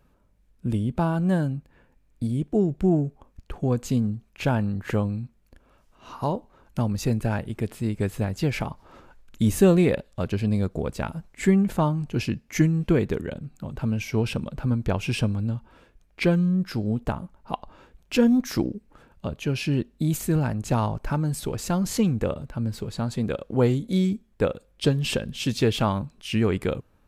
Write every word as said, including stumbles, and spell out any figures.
黎巴嫩一步步拖进战争。好，那我们现在一个字一个字来介绍。以色列、呃、就是那个国家，军方就是军队的人、哦、他们说什么？他们表示什么呢？真主党。好，真主、呃、就是伊斯兰教他们所相信的，他们所相信的唯一的真神，世界上只有一个，